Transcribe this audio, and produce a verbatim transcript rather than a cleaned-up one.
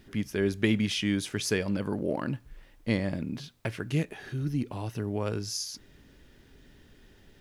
There's baby shoes for sale, never worn. And I forget who the author was.